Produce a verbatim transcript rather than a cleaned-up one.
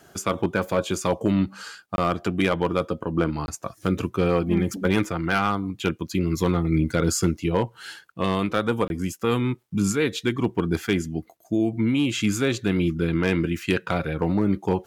s-ar putea face sau cum ar trebui abordată problema asta. Pentru că din experiența mea, cel puțin în zona în care sunt eu, într-adevăr există zeci de grupuri de Facebook cu mii și zeci de mii de membri fiecare, români,